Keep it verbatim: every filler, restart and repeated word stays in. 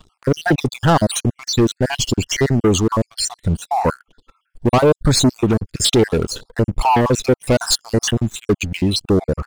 Arrived at the house, his master's chambers were on the second floor. Wyatt proceeded up the stairs, and paused at Fascinating Fidgeby's door.